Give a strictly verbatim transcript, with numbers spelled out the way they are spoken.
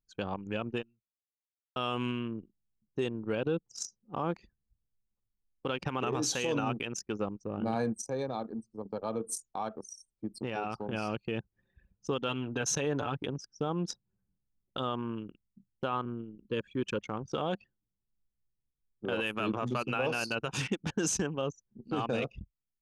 was wir haben. Wir haben den, ähm, den Raditz-Arc. Oder kann man der einfach Saiyan-Arc insgesamt sagen? Nein, Saiyan-Arc insgesamt. Der Raditz-Arc ist viel zu ja, kurz. Ja, okay. So, dann der Saiyan-Arc insgesamt. Ähm, dann der Future Trunks-Arc. Ja, ja, was, was, nein, nein, da fehlt ein bisschen was. Namek. Ja.